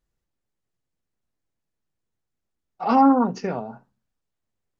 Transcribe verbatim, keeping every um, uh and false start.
啊，这样啊。